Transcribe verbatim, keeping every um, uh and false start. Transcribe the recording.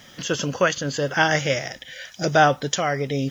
answer some questions that I had about the targeting